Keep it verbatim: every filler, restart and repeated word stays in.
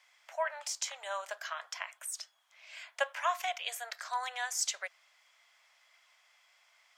Important to know the context. The prophet isn't calling us to re-